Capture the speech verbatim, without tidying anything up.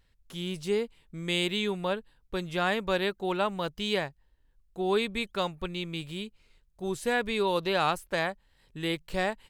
की जे मेरी उमर पंजाहें ब'रें कोला मती ऐ, कोई बी कंपनी मिगी कुसै बी औह्दे आस्तै लेखै